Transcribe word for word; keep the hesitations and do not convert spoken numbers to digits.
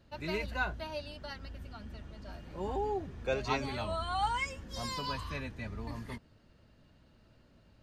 पहली बार मैं किसी कॉन्सर्ट में जा रही हूँ। कल चेंज मिला, हम तो बचते रहते हैं ब्रो, हम तो